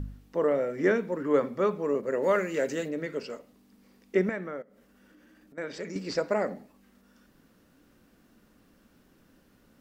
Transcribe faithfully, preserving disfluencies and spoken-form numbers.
pour vieux, pour jouer un peu, pour, pour voir, il n'y a rien de mieux que ça. Et même, même celui qui s'apprend.